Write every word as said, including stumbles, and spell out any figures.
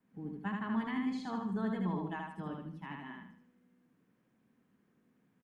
بود و همانند شاهزاده با او رفتار می‌کردند.